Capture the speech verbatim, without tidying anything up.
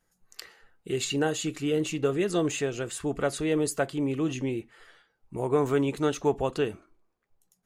Jeśli nasi klienci dowiedzą się, że współpracujemy z takimi ludźmi, mogą wyniknąć kłopoty